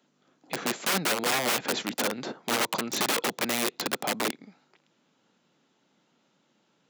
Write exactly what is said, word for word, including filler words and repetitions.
If we find that wildlife has returned, we will consider opening it to the public.